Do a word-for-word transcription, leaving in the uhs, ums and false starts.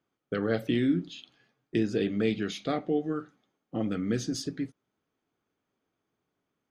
The refuge is a major stopover on the Mississippi.